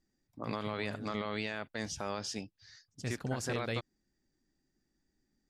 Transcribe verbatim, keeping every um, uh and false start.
No, no lo había, no lo había pensado así. Es Es que como hace Zelda. rato,